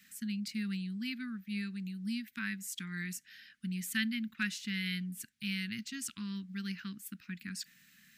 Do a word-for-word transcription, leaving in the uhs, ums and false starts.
listening to, when you leave a review, when you leave five stars, when you send in questions, and it just all really helps the podcast.